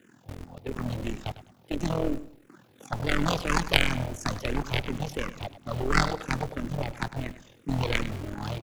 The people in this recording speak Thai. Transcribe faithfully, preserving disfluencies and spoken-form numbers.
ด้วยความยินดีครับจริงๆของเราเนี่ยคือจะใส่ใจลูกค้าเป็นพิเศษครับเรารู้ว่าลูกค้าทุกคนที่มาพักเนี่ยมีเวลาอยู่น้อย